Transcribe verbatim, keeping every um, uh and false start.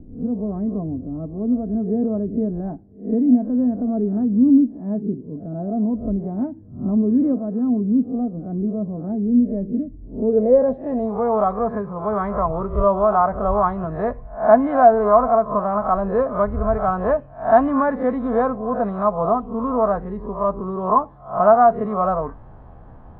இன்னும் வாங்கிட்டு வாங்க. அப்போ வந்து பார்த்தீங்கன்னா வேறு வளர்ச்சியே இல்லை, செடி நெட்டதே நெட்ட மாதிரினா யூமிக் ஆசிட். ஓகே, அதெல்லாம் நோட் பண்ணிக்காங்க. நம்ம வீடியோ பார்த்தீங்கன்னா உங்களுக்கு யூஸ்ஃபுல்லாக இருக்கும். கண்டிப்பாக சொல்கிறேன், யூமிக் ஆசிட் உங்களுக்கு லேரஸ்ட்டு நீங்கள் போய் ஒரு அக்ரோ சைஸில் போய் வாங்கிட்டு வாங்க. ஒரு கிலோவோ இல்லை அரை கிலோவோ வாங்கிட்டு வந்து தண்ணியில் அது எவ்வளோ கலக்க சொல்கிறாங்கன்னா கலந்து பக்கெட் மாதிரி கலந்து தண்ணி மாதிரி செடிக்கு வேருக்கு ஊற்றினீங்கன்னா போதும். துளிர் வரா செடி சூப்பராக துளிர் வரும், வளரா செடி வளரும்.